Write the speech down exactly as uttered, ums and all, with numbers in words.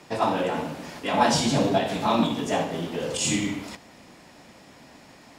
开放了两两万七千五百平方米的这样的一个区域。